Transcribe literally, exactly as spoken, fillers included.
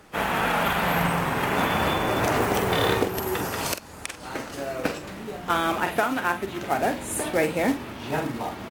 Um, I found the Apogee products right here.